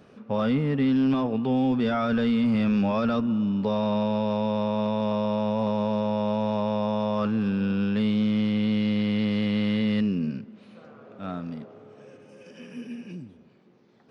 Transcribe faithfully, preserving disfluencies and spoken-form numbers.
غير المغضوب عليهم ولا الضالين آمين.